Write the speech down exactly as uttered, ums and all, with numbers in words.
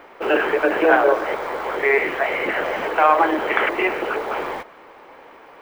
Estaba mal.